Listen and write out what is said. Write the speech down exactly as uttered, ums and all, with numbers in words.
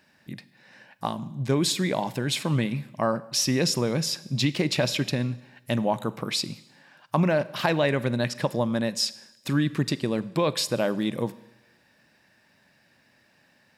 Um, those three authors for me are C S Lewis, G K Chesterton, and Walker Percy. I'm going to highlight over the next couple of minutes three particular books that I read over